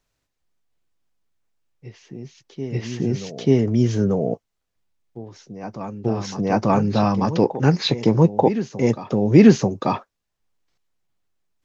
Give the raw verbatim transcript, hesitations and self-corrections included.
エスエスケー エスエスケー 水野。そうですね。あとアンダーマ。そうですね。あとアンダーマと、何でしたっけもう一個。えっと、ウィルソンか。